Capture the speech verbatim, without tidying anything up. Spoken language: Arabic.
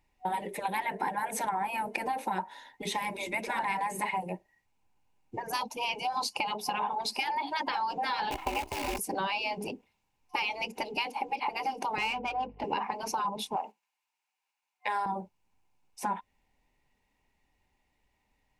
في الغالب ألوان صناعية وكده، فمش هي- مش بيطلع الألذ حاجة. بالظبط، هي دي مشكلة بصراحة، مشكلة ان احنا اتعودنا على الحاجات الصناعية دي، فانك ترجعي تحبي الحاجات الطبيعية تاني بتبقى حاجة صعبة شوية. اه، صح.